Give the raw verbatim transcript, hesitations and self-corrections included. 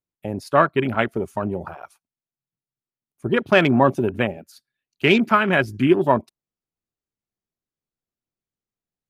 and start getting hyped for the fun you'll have. Forget planning months in advance. Game Time has deals on